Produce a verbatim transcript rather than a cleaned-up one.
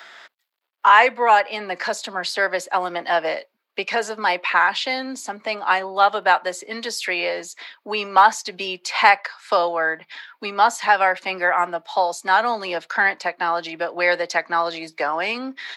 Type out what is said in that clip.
I brought in the customer service element of it. Because of my passion, something I love about this industry is we must be tech forward. We must have our finger on the pulse, not only of current technology, but where the technology is going.